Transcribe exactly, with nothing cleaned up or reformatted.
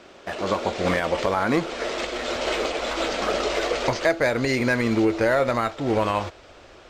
az akvapóniába találni. Az eper még nem indult el, de már túl van a